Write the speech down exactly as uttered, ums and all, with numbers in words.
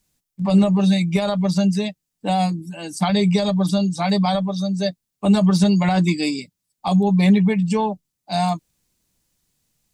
पंद्रह परसेंट ग्यारह परसेंट से साढ़े ग्यारह परसेंट साढ़े बारह परसेंट से पंद्रह परसेंट बढ़ा दी गई है। अब वो बेनिफिट जो